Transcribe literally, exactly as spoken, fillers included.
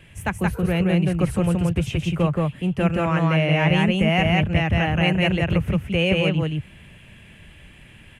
sta costruendo un discorso molto, molto specifico intorno alle aree interne per renderle profittevoli.